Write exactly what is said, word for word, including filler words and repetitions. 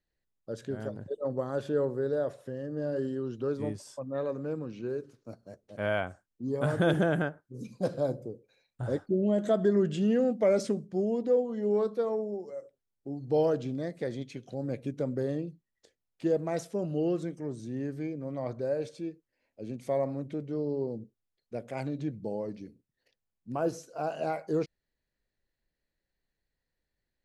Acho que o É, né? carneiro é o macho e a ovelha é a fêmea, e os dois vão para a Isso. panela do mesmo jeito. É. E é uma delícia. É que um é cabeludinho, parece um poodle, e o outro é o, o bode, né? Que a gente come aqui também, que é mais famoso, inclusive, no Nordeste. A gente fala muito do, da carne de bode. Mas a- a- eu